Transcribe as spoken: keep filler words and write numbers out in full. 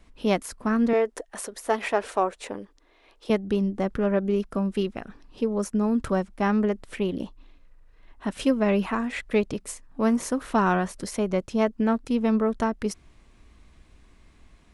He had squandered a substantial fortune. He had been deplorably convivial. He was known to have gambled freely. A few very harsh critics went so far as to say that he had not even brought up his